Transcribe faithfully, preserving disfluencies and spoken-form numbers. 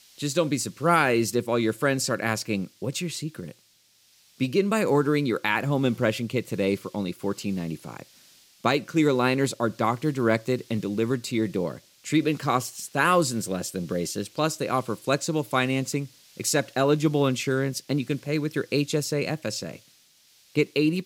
Just don't be surprised if all your friends start asking, what's your secret? Begin by ordering your at-home impression kit today for only fourteen ninety-five. Byte Clear aligners are doctor-directed and delivered to your door. Treatment costs thousands less than braces, plus they offer flexible financing, accept eligible insurance, and you can pay with your H S A F S A. Get eighty